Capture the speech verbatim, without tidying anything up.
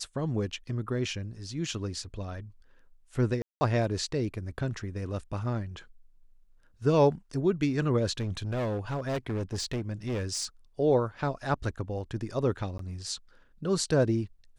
from which immigration is usually supplied, for they all had a stake in the country they left behind. Though it would be interesting to know how accurate this statement is, or how applicable to the other colonies, no study